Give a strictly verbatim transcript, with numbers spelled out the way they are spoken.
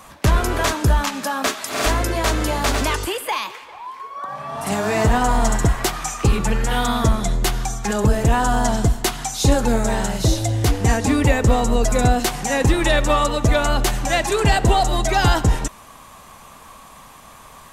Gum, gum, gum, gum, yum, yum, yum. Now taste that. Tear it off, even on, blow it off, sugar rush. Now do that bubble girl, now do that bubble girl, now do that bubble girl.